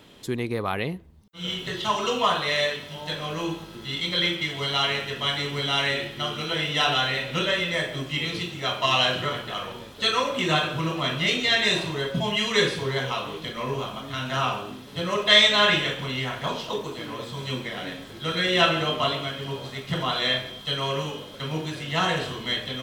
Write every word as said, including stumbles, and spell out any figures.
ဆွေးနွေးခဲ့ပါတယ်ဒီတစ်ချောင်းလုံးမှာလည်းကျွန်တော်တို့ဒီအင်္ဂလိပ်တွေဝင်လာတယ်ဂျပန်တွေဝင်လာတယ်နောက်လွတ်လပ်ရေးရလာတယ်လွတ်လပ်ရေးနဲ့သူပြည်တွင်းစစ်တီကပါလာဆိုတော့ကြတော့ကျွန်တော်ဒီသားတစ်ခုလုံးကငြိမ်းချမ်းတဲ့ဆိုရဲဖွံ့ဖြိုးတဲ့ဆိုရဲဟာကိုကျွန်တော်တို့ကမခံထားဘူးကျွန်တော်တိုင်းသားတွေရဲ့ခွင့်ရတော့ရှုပ်ကိုကျွန်တော်ဆုံးဖြုတ်ခဲ့ရတယ်လွတ်လပ်ရေးရပြီးတော့ပါလီမန်ဒီမိုကရေစီခေတ်မှာလည်းကျွန်တော်တို့ဒီမိုကရေစီရတယ်ဆိုပေမဲ့